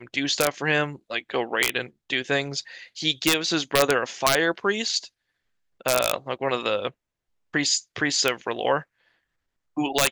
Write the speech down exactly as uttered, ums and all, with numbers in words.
do stuff for him, like go raid and do things. He gives his brother a fire priest, uh, like one of the priests priests of R'hllor, who like